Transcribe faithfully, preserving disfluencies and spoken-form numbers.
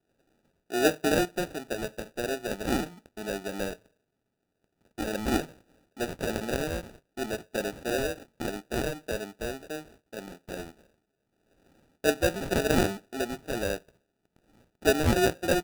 Hubo pleitos entre los sectores de Brin y los de Les. Los Terneres y los Terceres le dijeron Terentenses, Ternetenses. Entonces Brin le dice a Les: yo no soy el pleito